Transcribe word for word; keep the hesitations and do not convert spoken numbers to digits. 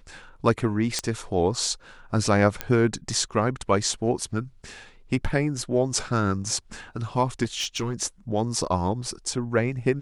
like a restiff horse, as I have heard described by sportsmen. He pains one's hands, and half disjoints one's arms, to rein him